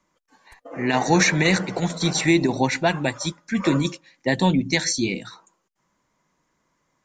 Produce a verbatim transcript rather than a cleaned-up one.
La roche-mère est constituée de roches magmatiques plutoniques datant du Tertiaire.